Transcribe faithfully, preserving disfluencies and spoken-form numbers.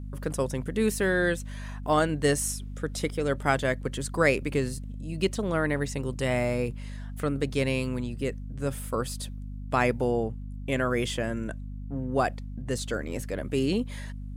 of consulting producers on this particular project, which is great because you get to learn every single day from the beginning when you get the first Bible iteration what this journey is going to be.